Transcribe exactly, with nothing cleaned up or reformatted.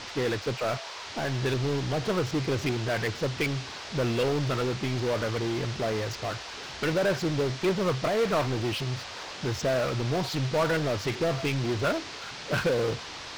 scale, et cetera. And there is no much of a secrecy in that, accepting the loans and other things what every employee has got. But whereas in the case of the private organizations, this, uh, the most important or secure thing is a